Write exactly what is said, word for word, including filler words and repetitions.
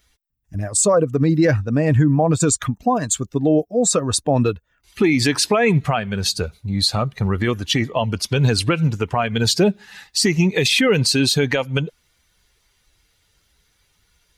And outside of the media, the man who monitors compliance with the law also responded. Please explain, Prime Minister. NewsHub can reveal the Chief Ombudsman has written to the Prime Minister seeking assurances her government